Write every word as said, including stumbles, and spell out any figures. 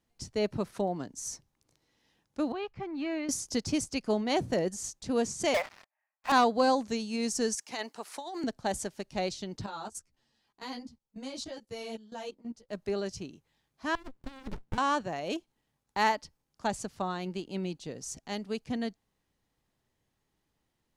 their performance. But we can use statistical methods to assess how well the users can perform the classification task and measure their latent ability. How good are they at classifying the images? And we can